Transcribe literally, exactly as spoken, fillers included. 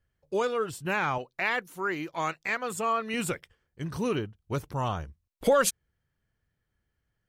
Oilers Now, ad-free on Amazon Music, included with Prime. Horse